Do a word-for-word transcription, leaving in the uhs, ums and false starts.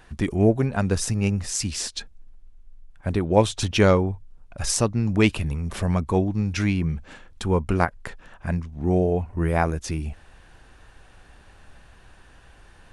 The organ and the singing ceased, and it was to Joe a sudden wakening from a golden dream to a black and raw reality.